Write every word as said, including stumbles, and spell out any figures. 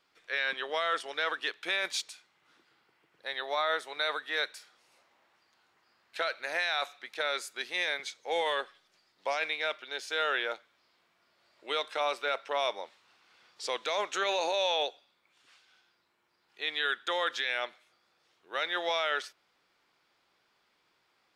and your wires will never get pinched, and your wires will never get cut in half, because the hinge or binding up in this area will cause that problem. So don't drill a hole in your door jamb. Run your wires